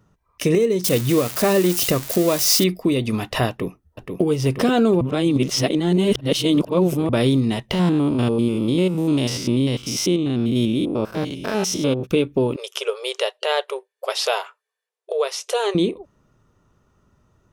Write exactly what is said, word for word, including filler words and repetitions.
Kilele cha jua kali kitakuwa siku ya Jumatatu. Uwezekano wa mvua mbili saa nane dashenye kwa uvu arobaini na tano na unyevu na asilimia tisini na mbili, wakati kasi ya upepo ni kilomita tatu kwa saa. Wastani